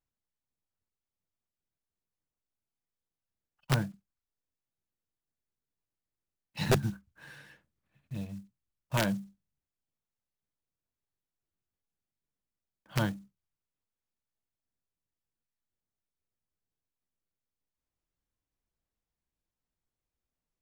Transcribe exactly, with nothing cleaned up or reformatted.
はい。えーはい。はい。